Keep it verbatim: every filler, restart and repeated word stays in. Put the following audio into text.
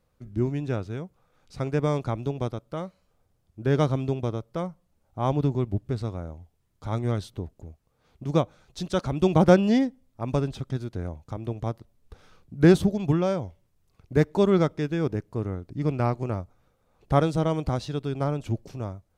묘미인지 아세요? 상대방은 감동받았다. 내가 감동받았다. 아무도 그걸 못 뺏어가요. 강요할 수도 없고. 누가 진짜 감동받았니? 안 받은 척 해도 돼요. 감동받 내 속은 몰라요. 내 거를 갖게 돼요. 내 거를. 이건 나구나. 다른 사람은 다 싫어도 나는 좋구나.